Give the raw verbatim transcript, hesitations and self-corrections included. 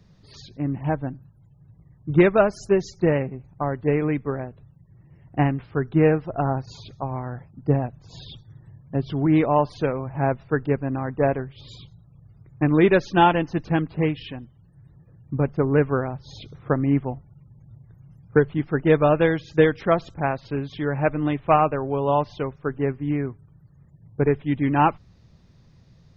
in heaven. Give us this day our daily bread, and forgive us our debts, as we also have forgiven our debtors. And lead us not into temptation, but deliver us from evil. For if you forgive others their trespasses, your heavenly Father will also forgive you. But if you do not